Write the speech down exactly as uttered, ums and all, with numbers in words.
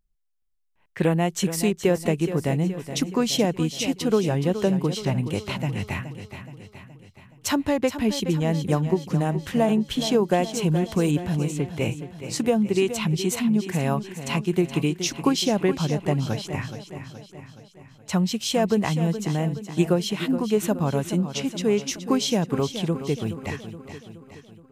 그러나 직수입되었다기보다는 축구 시합이 최초로 열렸던 곳이라는 게 타당하다. 천팔백팔십이 년 영국 군함 플라잉 피시오가 제물포에 입항했을 때 수병들이 잠시 상륙하여 자기들끼리 축구 시합을 벌였다는 것이다. 정식 시합은 아니었지만 이것이 한국에서 벌어진 최초의 축구 시합으로 기록되고 있다.